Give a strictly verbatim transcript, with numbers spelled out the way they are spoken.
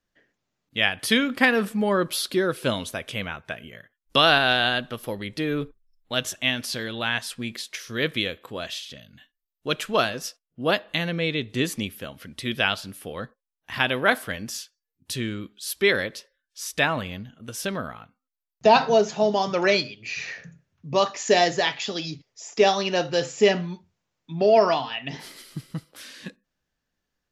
Yeah, two kind of more obscure films that came out that year. But before we do, let's answer last week's trivia question, which was, what animated Disney film from two thousand four had a reference to Spirit, Stallion of the Cimarron? That was Home on the Range. Buck says, actually, Stallion of the Sim... Moron.